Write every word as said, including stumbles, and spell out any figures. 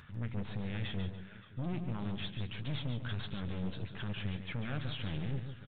reconciliation, we acknowledge the traditional custodians of country throughout Australia